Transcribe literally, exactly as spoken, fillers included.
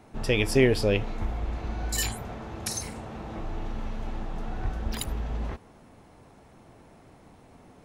take it seriously.